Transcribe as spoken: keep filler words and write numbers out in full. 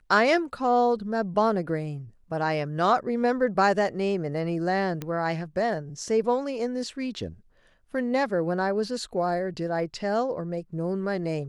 I am called Mabonnagrain, but I am not remembered by that name in any land where I have been, save only in this region. For never when I was a squire did I tell or make known my name